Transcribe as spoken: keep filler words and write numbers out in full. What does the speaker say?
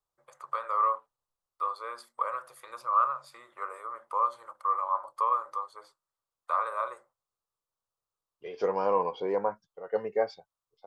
Estupendo, bro. Entonces, bueno, este fin de semana, sí, yo le digo a mi esposo y nos programamos todo, entonces, dale, dale. Listo, hermano, no se diga más. Te espero acá en mi casa.